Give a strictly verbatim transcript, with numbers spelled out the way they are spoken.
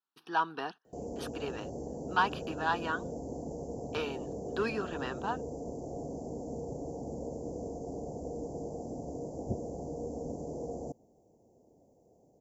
Lambert escribe Mike y Brian en Do You Remember?